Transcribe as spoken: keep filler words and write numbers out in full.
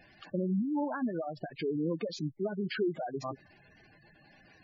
And then you will analyse that dream and you'll get some bloody truth out of it.